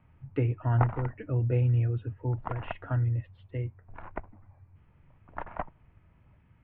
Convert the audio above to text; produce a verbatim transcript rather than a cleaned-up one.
They argued Albania was a full-fledged communist state.